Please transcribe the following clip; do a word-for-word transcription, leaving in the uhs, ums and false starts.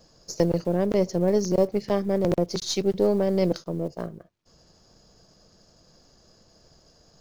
قصه میخونم به احتمال زیاد میفهمن علتش چی بوده و من نمیخوام بفهمم.